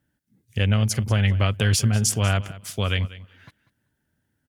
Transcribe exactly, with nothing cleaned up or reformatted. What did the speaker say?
Yeah, no one's complaining about their cement slab flooding.